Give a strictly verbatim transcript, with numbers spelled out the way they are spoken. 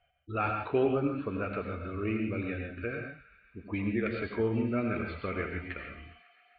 La Coven fondata da Doreen Valiente fu quindi la seconda nella storia Recon.